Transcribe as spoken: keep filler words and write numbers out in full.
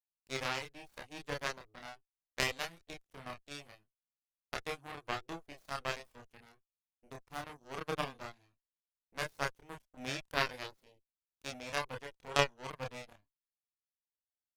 ਕਿਰਾਏ ਦੀ ਸਹੀ ਜਗ੍ਹਾ ਲੱਭਣਾ ਪਹਿਲਾਂ ਹੀ ਇੱਕ ਚੁਣੌਤੀ ਹੈ ਅਤੇ ਹੁਣ ਵਾਧੂ ਫੀਸਾਂ ਬਾਰੇ ਸੋਚਣਾ ਦੁੱਖਾਂ ਨੂੰ ਹੋਰ ਵਧਾਉਂਦਾ ਹੈ। ਮੈਂ ਸੱਚਮੁੱਚ ਉਮੀਦ ਕਰ ਰਿਹਾ ਸੀ ਕਿ ਮੇਰਾ ਬਜਟ ਥੋੜ੍ਹਾ ਹੋਰ ਵਧੇਗਾ।